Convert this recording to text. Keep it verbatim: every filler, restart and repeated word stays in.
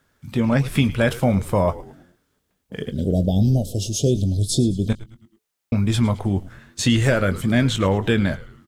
Det er jo en rigtig fin platform for øh, Nicolai Wammen og for Socialdemokratiet ved den, ligesom at kunne sige, her er der en finanslov, den er